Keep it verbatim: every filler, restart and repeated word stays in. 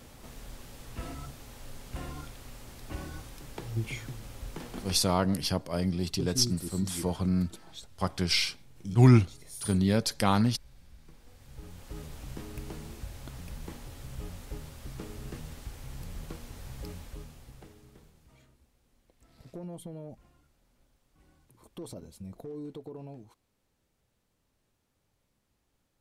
Soll ich sagen, ich habe eigentlich die letzten fünf Wochen praktisch null trainiert, gar nicht.